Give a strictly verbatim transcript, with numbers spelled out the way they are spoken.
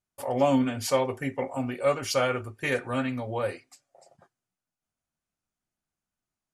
alone and saw the people on the other side of the pit running away.